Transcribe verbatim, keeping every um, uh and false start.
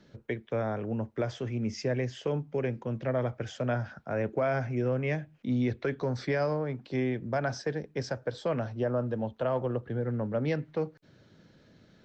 Respecto a algunos plazos iniciales, son por encontrar a las personas adecuadas, idóneas, y estoy confiado en que van a ser esas personas. Ya lo han demostrado con los primeros nombramientos.